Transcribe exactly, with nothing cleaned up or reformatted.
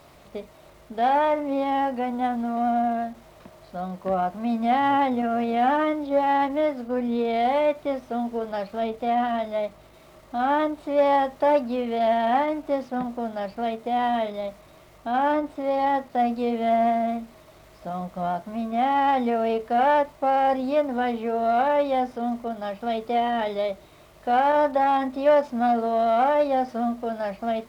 Dalį nuo sunku akmenelių ant žemės gulėti, sunku našlaiteliai ant svietą gyventi, sunku našlaiteliai ant svietą gyventi. Sunku akmeneliui, kad parjin važiuoja, sunku našlaiteliai, kad ant jos meluoja, sunku našlaiteliai.